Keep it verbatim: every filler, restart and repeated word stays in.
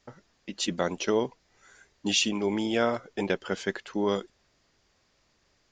Ichibanchō, Nishinomiya in der Präfektur